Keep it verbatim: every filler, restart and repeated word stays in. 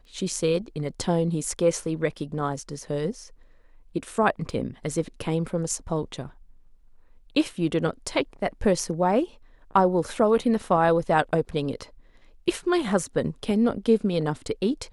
she said in a tone he scarcely recognised as hers. It frightened him as if it came from a sepulchre. "If you do not take that purse away, I will throw it in the fire without opening it. If my husband cannot give me enough to eat,